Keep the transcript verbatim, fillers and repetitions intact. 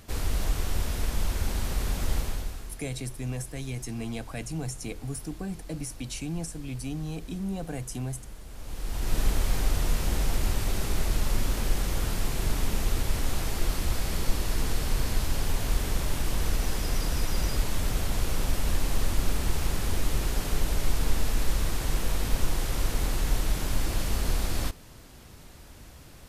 В качестве настоятельной необходимости выступает обеспечение соблюдения и необратимость